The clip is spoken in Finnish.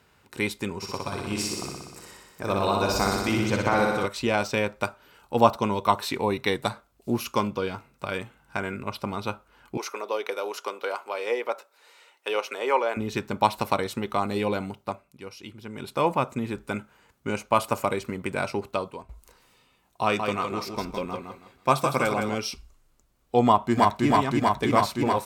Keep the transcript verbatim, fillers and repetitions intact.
kristinusko tai islam. Ja tavallaan tässä on sitten ihmisen päätettäväksi jää se, että ovatko nuo kaksi oikeita uskontoja, tai hänen nostamansa uskonnot oikeita uskontoja vai eivät. Ja jos ne ei ole, niin sitten pastafarismikaan ei ole, mutta jos ihmisen mielestä ovat, niin sitten myös pastafarismiin pitää suhtautua aitona, aitona uskontona. uskontona. Pastafareilla on myös oma pyhä kirja, The Gospel of